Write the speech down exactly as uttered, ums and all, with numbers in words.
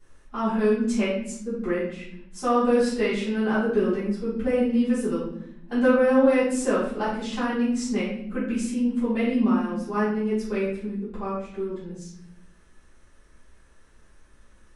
Our home tents, the bridge, Salvo station and other buildings were plainly visible, and the railway itself, like a shining snake, could be seen for many miles winding its way through the parched wilderness.